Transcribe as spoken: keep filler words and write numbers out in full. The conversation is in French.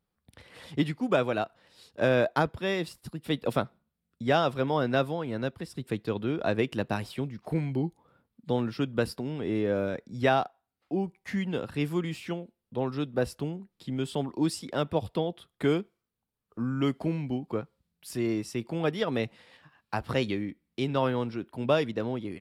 Et du coup, bah voilà. Euh, après Street Fighter, enfin, il y a vraiment un avant et un après Street Fighter deux avec l'apparition du combo dans le jeu de baston. Et il euh, n'y a aucune révolution dans le jeu de baston qui me semble aussi importante que le combo, quoi. C'est, c'est con à dire, mais après, il y a eu énormément de jeux de combat. Évidemment, il y a eu